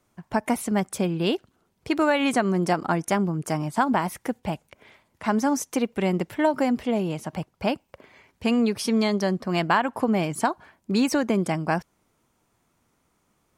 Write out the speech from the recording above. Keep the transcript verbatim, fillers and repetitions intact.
바카스 마첼리, 피부관리 전문점 얼짱몸짱에서 마스크팩, 감성 스트릿 브랜드 플러그앤플레이에서 백팩, 백육십 년 전통의 마루코메에서 미소된장과